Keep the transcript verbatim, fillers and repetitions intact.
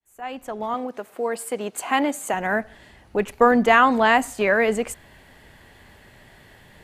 Sites along with the Forest City Tennis Center, which burned down last year, is